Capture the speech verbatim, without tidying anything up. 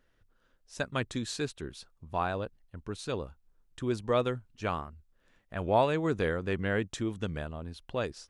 sent my two sisters, Violet and Priscilla, to his brother John, and while they were there they married two of the men on his place.